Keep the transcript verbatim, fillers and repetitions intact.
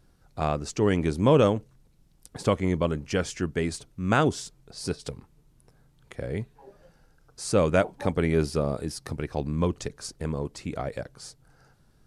Uh, the story in Gizmodo is talking about a gesture-based mouse system. Okay, so that company is uh, is a company called Motix, M O T I X.